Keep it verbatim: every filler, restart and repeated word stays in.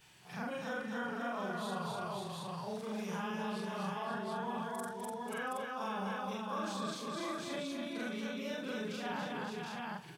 Openly has his heart, Lord. Well, uh, in verses fifteen to the end of the chapter,